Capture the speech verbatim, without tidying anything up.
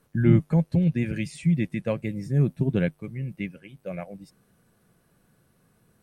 Le canton d'Évry-Sud était organisé autour de la commune d'Évry dans l'arrondissement.